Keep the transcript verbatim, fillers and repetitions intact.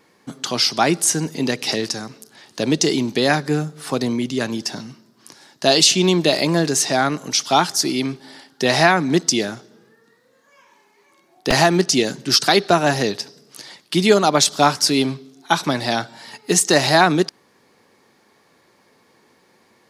drosch Weizen in der Kälte, damit er ihn berge vor den Midianitern. Da erschien ihm der Engel des Herrn und sprach zu ihm, der Herr mit dir, der Herr mit dir, du streitbarer Held. Gideon aber sprach zu ihm, ach mein Herr, ist der Herr mit